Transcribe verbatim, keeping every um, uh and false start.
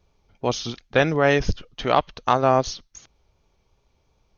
was then raised to Abd Allah's